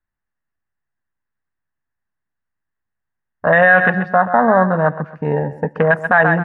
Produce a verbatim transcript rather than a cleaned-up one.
É o que a gente estava falando, né? Porque você quer sair